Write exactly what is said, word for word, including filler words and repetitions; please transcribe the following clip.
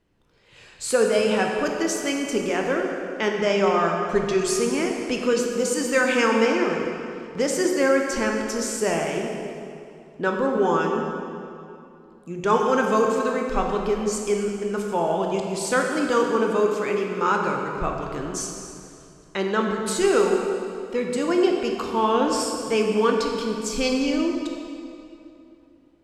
So they have put this thing together and they are producing it because this is their Hail Mary. This is their attempt to say, number one, you don't want to vote for the Republicans in, in the fall, and you, you certainly don't want to vote for any MAGA Republicans. And number two, they're doing it because they want to continue